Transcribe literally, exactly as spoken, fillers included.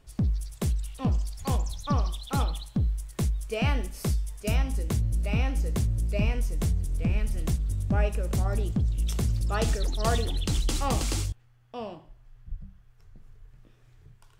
Uh, uh, uh, uh. Dance, dancing, dancing, dancing, dancing. Biker party, biker party. Uh, uh.